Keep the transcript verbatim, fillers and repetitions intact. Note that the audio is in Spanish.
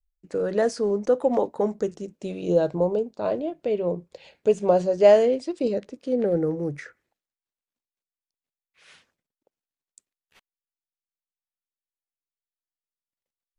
todo el asunto como competitividad momentánea, pero pues más allá de eso, fíjate que no, no mucho.